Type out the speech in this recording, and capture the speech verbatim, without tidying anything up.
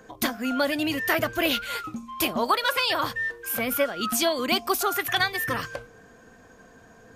類まれに見る怠惰っぷりっておごりませんよ。先生は一応売れっ子小説家なんですから。